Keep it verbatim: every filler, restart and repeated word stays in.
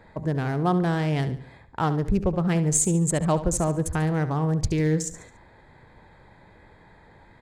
and our alumni and um, the people behind the scenes that help us all the time, our volunteers.